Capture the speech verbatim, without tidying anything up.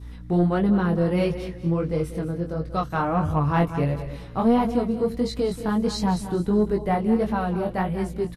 به عنوان مدارک مورد استناد دادگاه قرار خواهد گرفت. آقای عطیابی گفتش که اسفند شصت و دو به دلیل فعالیت در حزب